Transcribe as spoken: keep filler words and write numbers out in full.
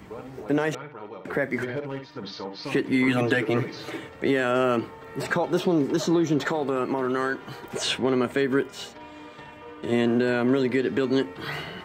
the nice crappy shit you use on decking. But yeah, uh, it's called this one. This illusion's called uh, Modern Art. It's one of my favorites, and uh, I'm really good at building it.